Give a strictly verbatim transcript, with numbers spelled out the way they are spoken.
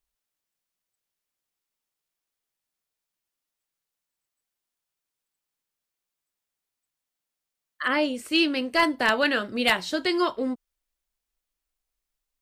Ay, sí, me encanta. Bueno, mira, yo tengo un